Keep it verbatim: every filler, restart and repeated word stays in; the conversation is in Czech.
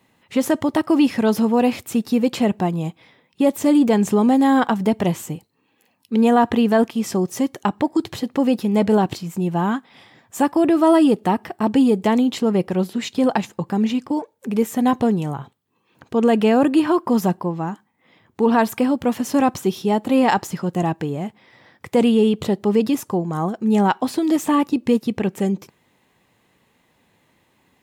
že se po takových rozhovorech cítí vyčerpaně, je celý den zlomená a v depresi. Měla prý velký soucit a pokud předpověď nebyla příznivá, zakódovala ji tak, aby ji daný člověk rozluštil až v okamžiku, kdy se naplnila. Podle Georgiho Kozakova, bulharského profesora psychiatrie a psychoterapie, který její předpovědi zkoumal, měla osmdesát pět procent